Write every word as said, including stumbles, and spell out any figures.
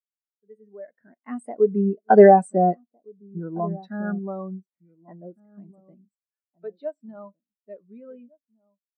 So this is where a current asset would be, other asset, your long-term loans, and those kinds of things. But just know that really